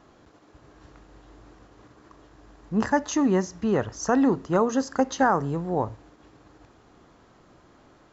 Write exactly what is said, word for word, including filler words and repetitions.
не хочу я сбер салют я уже скачал его